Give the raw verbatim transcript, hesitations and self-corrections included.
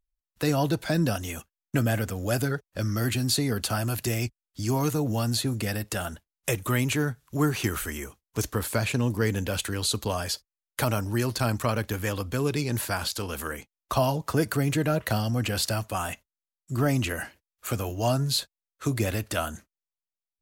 They all depend on you. No matter the weather, emergency, or time of day, you're the ones who get it done. At Grainger, we're here for you with professional-grade industrial supplies. Count on real-time product availability and fast delivery. Call, click Grainger dot com, or just stop by. Grainger, for the ones who get it done.